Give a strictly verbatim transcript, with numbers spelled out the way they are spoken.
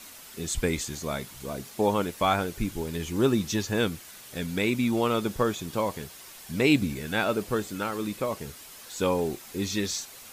in spaces like like four hundred, five hundred people, and it's really just him and maybe one other person talking, maybe, and that other person not really talking. So it's just